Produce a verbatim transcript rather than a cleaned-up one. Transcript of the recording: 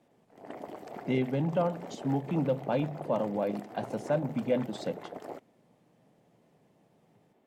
They went on smoking the pipe for a while as the sun began to set.